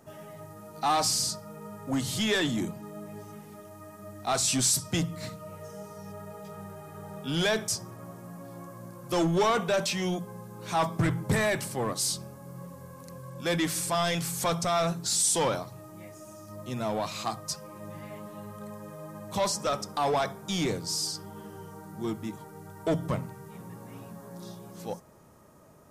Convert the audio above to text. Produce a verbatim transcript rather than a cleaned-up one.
as we hear you, as you speak, let the word that you have prepared for us, let it find fertile soil in our heart. Cause that our ears will be open for